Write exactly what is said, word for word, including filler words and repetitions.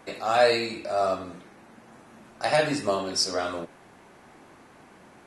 I um, I have these moments around the